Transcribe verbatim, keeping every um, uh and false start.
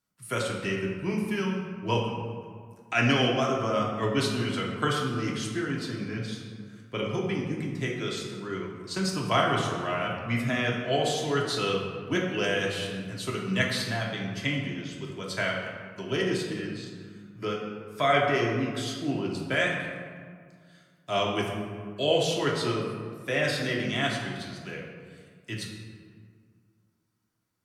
Professor David Bloomfield, welcome. I know a lot of uh, our listeners are personally experiencing this, but I'm hoping you can take us through. Since the virus arrived, we've had all sorts of whiplash and, and sort of neck-snapping changes with what's happening. The latest is the five-day-a-week school is back uh, with all sorts of fascinating asterisks there. It's